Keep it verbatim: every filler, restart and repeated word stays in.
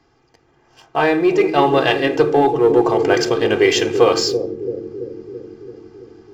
I am meeting Elmer at Interpol Global Complex for Innovation first.